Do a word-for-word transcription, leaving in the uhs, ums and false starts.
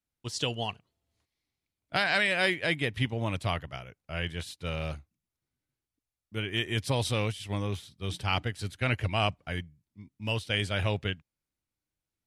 would still want him. I, I mean, I, I get people want to talk about it. I just, uh, but it, it's also it's just one of those those topics. It's going to come up. I most days I hope it